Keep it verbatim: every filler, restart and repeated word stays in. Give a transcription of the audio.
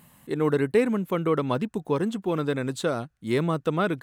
என்னோட ரிடையர்மென்ட் ஃபண்டோட மதிப்பு குறைஞ்சு போனத நெனச்சா ஏமாத்தமா இருக்கு.